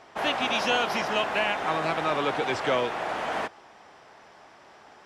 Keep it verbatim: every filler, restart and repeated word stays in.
I think he deserves his luck there. Alan, have another look at this goal.